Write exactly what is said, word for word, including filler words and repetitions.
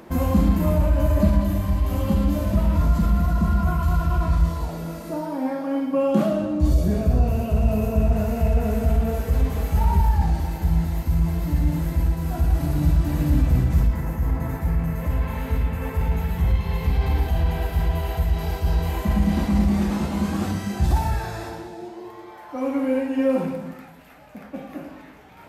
Cảm ơn các bạn nhiều.